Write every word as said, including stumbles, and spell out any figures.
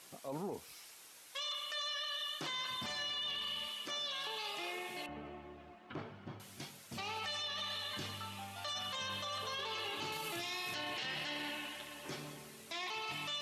el blues.